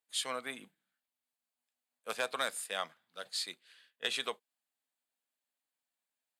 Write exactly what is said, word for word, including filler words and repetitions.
σημαίνει ότι το θέατρο είναι θέαμα. Εντάξει. Έχει το